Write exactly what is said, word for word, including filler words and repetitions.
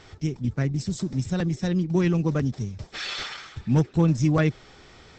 te bipai bisusu misala misala mi boye longo banite mokonzi wa